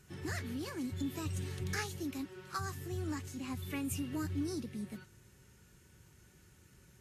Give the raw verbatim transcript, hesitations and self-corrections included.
Not really. In fact, I think I'm awfully lucky to have friends who want me to be the